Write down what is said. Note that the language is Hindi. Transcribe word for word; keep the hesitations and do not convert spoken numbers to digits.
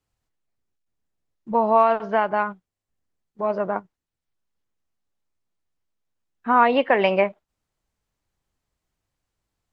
बहुत ज्यादा। बहुत ज्यादा। हाँ, ये कर लेंगे।